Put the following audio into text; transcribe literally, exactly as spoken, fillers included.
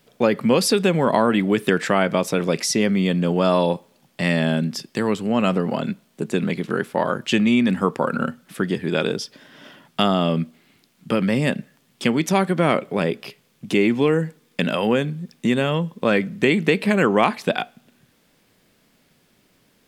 like most of them were already with their tribe outside of like Sammy and Noelle, and there was one other one that didn't make it very far. Janine and her partner, forget who that is. Um, but man, can we talk about like Gabler and Owen? You know, like they they kind of rocked that.